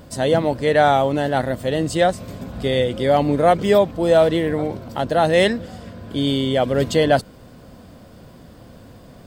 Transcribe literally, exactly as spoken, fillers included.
Sabíamos que era una de las referencias, que, que iba muy rápido, pude abrir atrás de él y aproveché la